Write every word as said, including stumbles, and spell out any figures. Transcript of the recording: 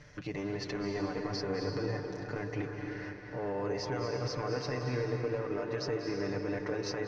की रेंज में इस टाइम ये हमारे पास अवेलेबल है करंटली। और इसमें हमारे पास स्मॉलर साइज़ भी अवेलेबल है और लार्जर साइज़ भी अवेलेबल है। Twelve size